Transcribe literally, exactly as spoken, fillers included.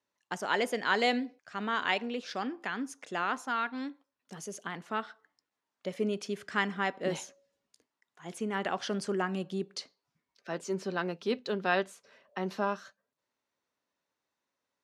Also alles in allem kann man eigentlich schon ganz klar sagen, dass es einfach definitiv kein Hype ist, nee. Weil es ihn halt auch schon so lange gibt. Weil es ihn so lange gibt und weil es einfach